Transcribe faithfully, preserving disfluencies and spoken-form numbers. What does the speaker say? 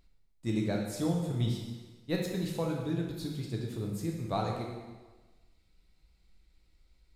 Delegation für mich. Jetzt bin ich voll im Bilde bezüglich der differenzierten Wahlergebnisse.